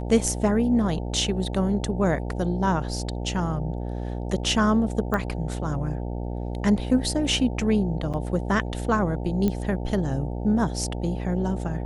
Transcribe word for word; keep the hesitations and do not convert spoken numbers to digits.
This very night she was going to work the last charm, the charm of the bracken flower, and whoso she dreamed of with that flower beneath her pillow must be her lover.